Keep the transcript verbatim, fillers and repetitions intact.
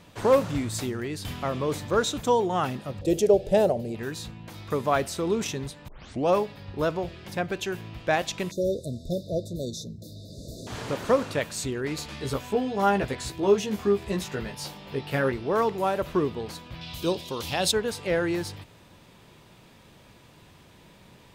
ProView series, our most versatile line of digital panel meters, provides solutions, flow, level, temperature, batch control, and pump alternation. The ProTech series is a full line of explosion-proof instruments that carry worldwide approvals, built for hazardous areas